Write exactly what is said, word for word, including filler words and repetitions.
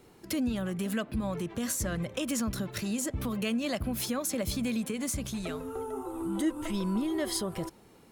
Tenir le développement des personnes et des entreprises pour gagner la confiance et la fidélité de ses clients. Depuis mille neuf cent quatre-vingt-dix,